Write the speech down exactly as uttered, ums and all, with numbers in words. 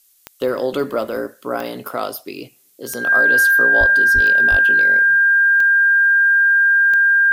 Their older brother, Brian Crosby, is an artist for Walt Disney Imagineering.